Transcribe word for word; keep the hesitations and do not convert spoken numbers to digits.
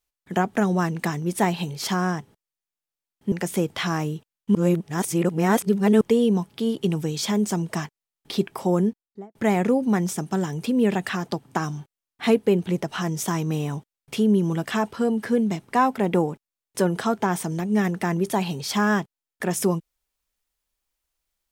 รับรางวัลการวิจัยแห่งชาติเกษตรไทยโดยบริษัท Zero Bias Diversity Monkey Innovation จำกัดคิดค้นและแปรรูปมันสำปะหลังที่มีราคาตกต่ำให้เป็นผลิตภัณฑ์ทรายแมวที่มีมูลค่าเพิ่มขึ้นแบบก้าวกระโดดจนเข้าตาสำนักงานการวิจัยแห่งชาติกระทรวง